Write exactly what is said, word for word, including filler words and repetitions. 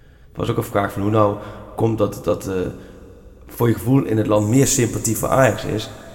Er was ook een vraag van hoe nou komt dat, dat uh, voor je gevoel in het land meer sympathie voor Ajax is.